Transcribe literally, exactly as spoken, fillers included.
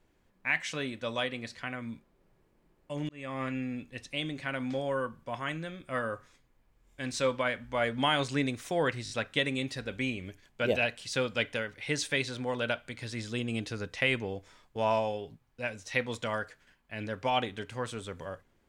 actually the lighting is kind of only on, it's aiming kind of more behind them, or and so by by Miles leaning forward, he's like getting into the beam, but yeah. that so like the his face is more lit up because he's leaning into the table, while that the table's dark and their body, their torsos are bar-